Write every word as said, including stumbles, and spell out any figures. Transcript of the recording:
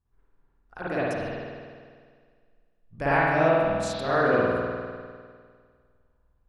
I've got to back up and start over.